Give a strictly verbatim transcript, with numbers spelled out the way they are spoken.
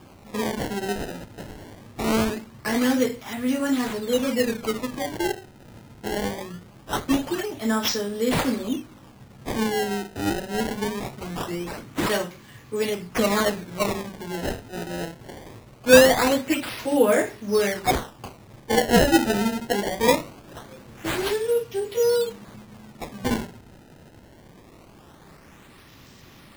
um, I know that everyone has a little bit of difficulty um, speaking and also listening to uh, listening pronunciation. So we're going to dive right into this. But I would pick four words that begin with the letter